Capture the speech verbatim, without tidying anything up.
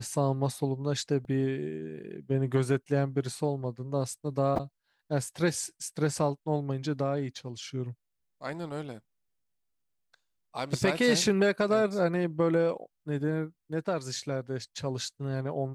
sağıma solumda işte bir beni gözetleyen birisi olmadığında aslında daha, yani stres stres altında olmayınca daha iyi çalışıyorum. Aynen öyle. Abi E Peki zaten şimdiye kadar evet. hani böyle ne denir, ne tarz işlerde çalıştın, yani on,